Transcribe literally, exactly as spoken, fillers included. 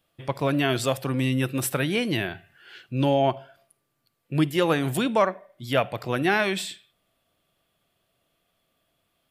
поклоняюсь, завтра у меня нет настроения, но мы делаем выбор, я поклоняюсь,